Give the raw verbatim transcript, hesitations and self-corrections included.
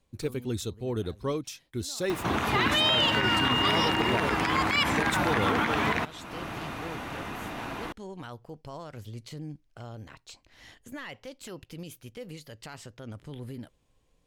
scientifically supported approach to safely pull spike protein out of the body. По малко по-различен а, начин. Знаете, че оптимистите виждат чашата наполовина